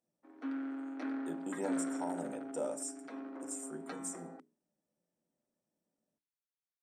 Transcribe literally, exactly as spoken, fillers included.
It begins calling at dusk, its frequency